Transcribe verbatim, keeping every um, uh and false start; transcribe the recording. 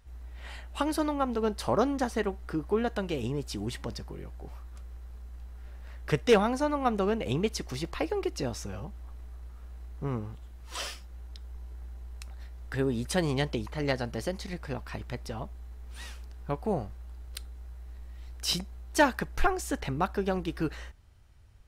황선홍 감독은 저런 자세로 그 골렸던 게 A매치 오십 번째 골이었고, 그때 황선홍 감독은 A매치 구십팔 경기째였어요. 음. 그리고 이천이 년 때 이탈리아전 때 센츄리 클럽 가입했죠. 그렇고 진짜 그 프랑스 덴마크 경기 그